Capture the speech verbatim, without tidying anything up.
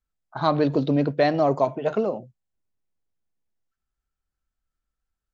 हाँ बिल्कुल, तुम एक पेन और कॉपी रख लो।